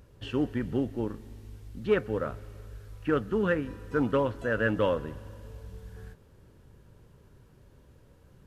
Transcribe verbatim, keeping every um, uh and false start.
Shupi bukur, gjepura, kjo duhej të ndoste edhe ndodhi.